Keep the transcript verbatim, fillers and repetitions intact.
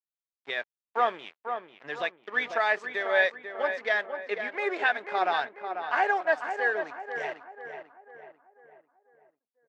gift from you. From you. And there's like three tries to do it. Once again, if you maybe haven't caught on, I don't necessarily get it.